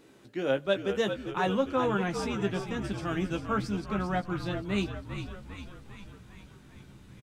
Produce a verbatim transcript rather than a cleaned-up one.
Good, but but then I look over and I see the defense attorney, the person that's going to represent me.